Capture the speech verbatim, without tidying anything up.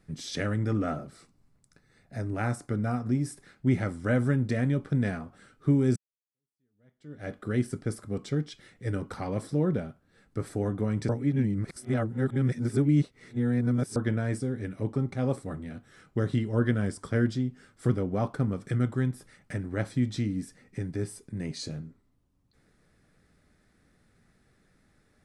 and sharing the love. And last but not least, we have Reverend Daniel Pinnell, who is rector at Grace Episcopal Church in Ocala, Florida. Before going to the organizer in Oakland, California, where he organized clergy for the welcome of immigrants and refugees in this nation.